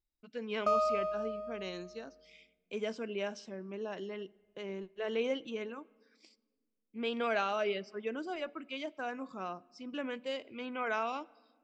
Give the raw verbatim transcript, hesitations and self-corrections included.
teníamos ciertas diferencias. Ella solía hacerme la, la, eh, la ley del hielo, me ignoraba y eso. Yo no sabía por qué ella estaba enojada. Simplemente me ignoraba